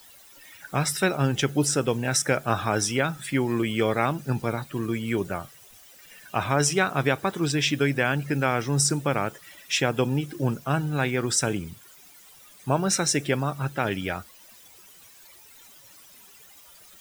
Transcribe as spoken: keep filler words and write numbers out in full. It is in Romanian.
Astfel a început să domnească Ahazia, fiul lui Ioram, împăratul lui Iuda. Ahazia avea patruzeci și doi de ani când a ajuns împărat și a domnit un an la Ierusalim. Mama sa se chema Atalia.